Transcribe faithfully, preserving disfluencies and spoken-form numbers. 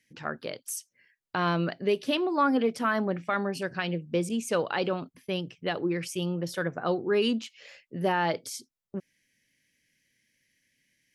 targets. Um, they came along at a time when farmers are kind of busy. So I don't think that we are seeing the sort of outrage that